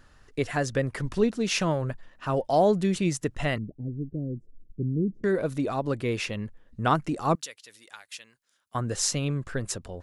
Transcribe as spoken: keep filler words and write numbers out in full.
It has been completely shown how all duties depend as regards the nature of the obligation, not the object of the action, on the same principle.